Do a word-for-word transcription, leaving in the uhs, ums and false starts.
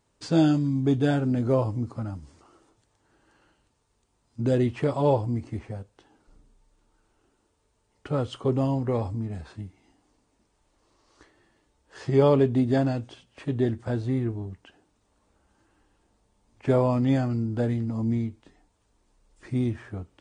سم به در نگاه میکنم، دریچه آه میکشد. تو از کدام راه میرسی؟ خیال دیدنت چه دلپذیر بود. جوانیم در این امید پیر شد.